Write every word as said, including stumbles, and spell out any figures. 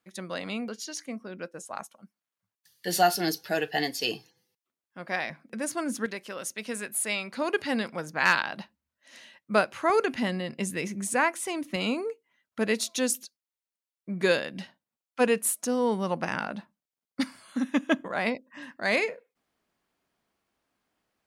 victim blaming. Let's just conclude with this last one. This last one is codependency. Okay. This one is ridiculous because it's saying codependent was bad, but prodependent is the exact same thing, but it's just good, but it's still a little bad. Right? Right?